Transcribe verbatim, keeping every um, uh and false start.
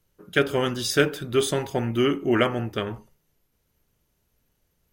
quatre-vingt-dix-sept deux cent trente-deux au Lamentin